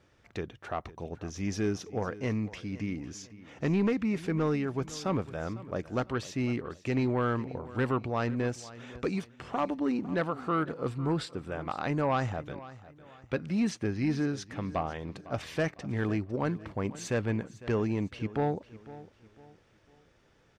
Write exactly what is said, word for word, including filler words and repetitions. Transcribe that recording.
tropical diseases, or N T Ds, and you may be familiar with some of them, like leprosy or guinea worm or river blindness, but you've probably never heard of most of them. I know I haven't. But these diseases combined affect nearly one point seven billion people